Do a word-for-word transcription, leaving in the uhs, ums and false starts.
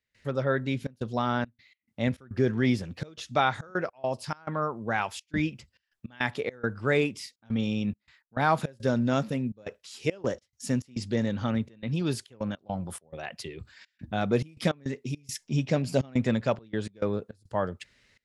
for the Herd defensive line, and for good reason. Coached by Herd all-timer Ralph Street, Mac era great. I mean, Ralph has done nothing but kill it since he's been in Huntington, and he was killing it long before that too. Uh, but he comes, he's he comes to Huntington a couple of years ago as a part of